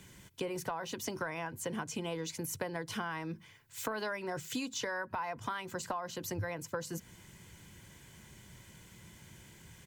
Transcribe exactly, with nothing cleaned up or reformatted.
getting scholarships and grants, and how teenagers can spend their time furthering their future by applying for scholarships and grants versus